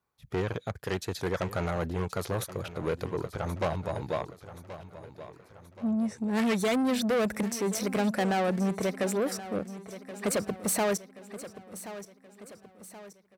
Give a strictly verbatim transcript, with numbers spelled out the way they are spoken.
Теперь открытие телеграм-канала Димы Козловского, чтобы это было прям бам-бам-бам. Не знаю, я не жду открытия телеграм-канала Дмитрия Козловского, хотя подписалась...